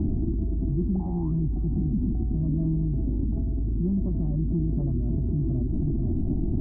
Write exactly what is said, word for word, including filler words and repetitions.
bitin kami guys kasi talagang yung pagkain sili talaga tapos yung price yung price